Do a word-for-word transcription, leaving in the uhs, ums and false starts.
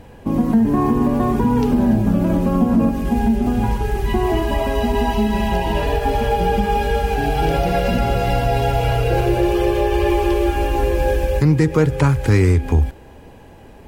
Îndepărtată Epo,